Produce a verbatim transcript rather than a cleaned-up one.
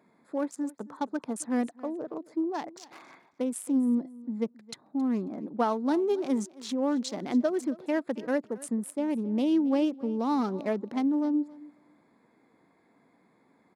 forces the public has heard a little too much. They seem Victorian, while London is Georgian, and those who care for the earth with sincerity may wait long ere the pendulum